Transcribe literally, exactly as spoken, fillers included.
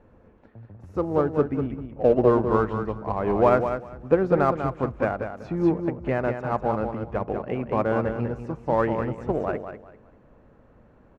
Similar to the older versions of iOS, there's an option for that too. Again, I tap on the double A button in Safari and select